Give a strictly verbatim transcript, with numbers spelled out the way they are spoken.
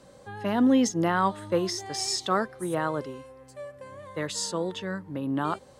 Families now face the stark reality their soldier may not